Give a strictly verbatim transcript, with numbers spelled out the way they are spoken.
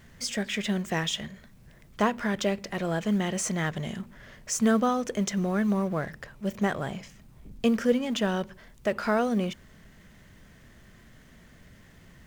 Structure Tone Fashion. That project at eleven Madison Avenue snowballed into more and more work with MetLife, including a job that Carl Anoush